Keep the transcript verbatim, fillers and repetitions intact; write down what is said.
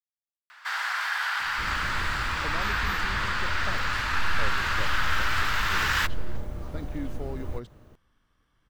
Thank you for your voice.